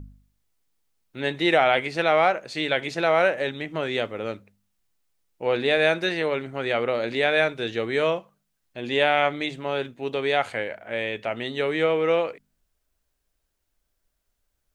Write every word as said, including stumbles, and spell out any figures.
Mentira, la quise lavar. Sí, la quise lavar el mismo día, perdón. O el día de antes llegó el mismo día, bro. El día de antes llovió. El día mismo del puto viaje eh, también llovió, bro.